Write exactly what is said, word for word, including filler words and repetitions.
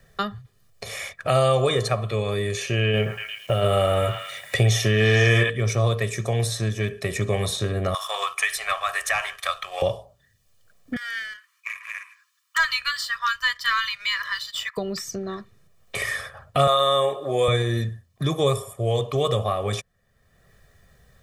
啊，呃，我也差不多，也是，呃，平时有时候得去公司就得去公司，然后最近的话在家里比较多。嗯，那你更喜欢在家里面还是去公司呢？呃，我如果活多的话，我